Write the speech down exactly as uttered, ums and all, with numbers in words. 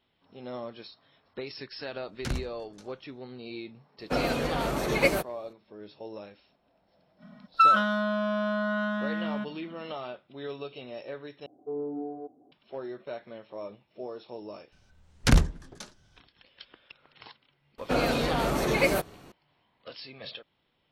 you know, just basic setup video, what you will need to teach Frog for his whole life. So, right now, believe it or not, we are looking at everything for your Pac-Man Frog for his whole life. Let's see, Mister